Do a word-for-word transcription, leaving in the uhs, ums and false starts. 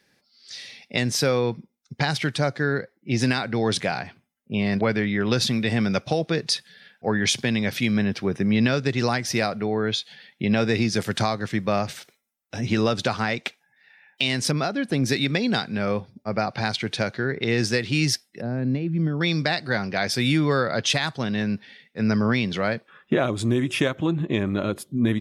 And so Pastor Tucker, he's an outdoors guy. And whether you're listening to him in the pulpit or you're spending a few minutes with him, you know that he likes the outdoors. You know that he's a photography buff. He loves to hike. And some other things that you may not know about Pastor Tucker is that he's a Navy Marine background guy. So you were a chaplain in, in the Marines, right? Yeah, I was a Navy chaplain and a Navy